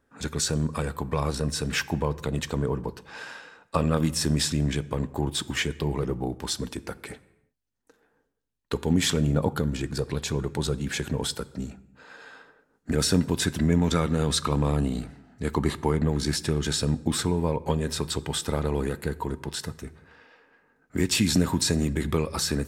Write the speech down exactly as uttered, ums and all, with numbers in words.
řekl jsem a jako blázen jsem škubal tkaničkami od bot. A navíc si myslím, že pan Kurz už je touhle dobou po smrti taky. To pomyšlení na okamžik zatlačilo do pozadí všechno ostatní. Měl jsem pocit mimořádného zklamání, jako bych pojednou zjistil, že jsem usiloval o něco, co postrádalo jakékoliv podstaty. Větší znechucení bych byl asi